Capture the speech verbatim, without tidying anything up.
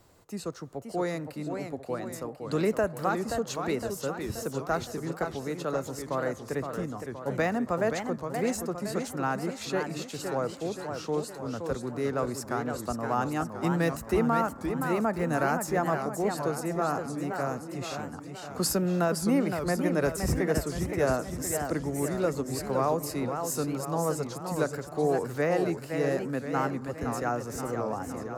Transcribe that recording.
tisoč upokojenk in upokojencev. Do leta dva tisoč petdeset se bo ta številka povečala za skoraj tretjino. Obenem pa več kot dvesto tisoč mladih še išče svojo pot v šolstvu, na trgu dela, v iskanju stanovanja in med tema dvema generacijama pogosto zeva neka tišina. Ko sem na dnevih medgeneracijskega sožitja spregovorila z obiskovalci, sem znova začutila, kako velik je med nami potencial za sodelovanje.